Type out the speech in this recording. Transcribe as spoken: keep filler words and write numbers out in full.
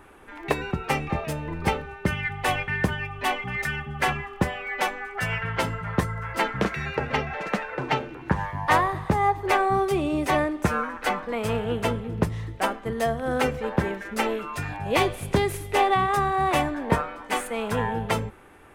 It's just that I am not the same.